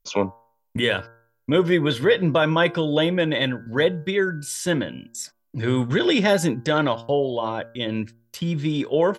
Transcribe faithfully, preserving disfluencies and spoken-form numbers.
this one. Yeah. Movie was written by Michael Lehman and Redbeard Simmons, who really hasn't done a whole lot in T V or